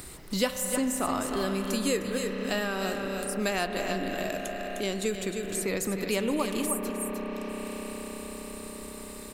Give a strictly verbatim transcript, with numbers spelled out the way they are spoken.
Yasin sa i en intervju eh, med en, i en YouTube-serie som heter Dialogiskt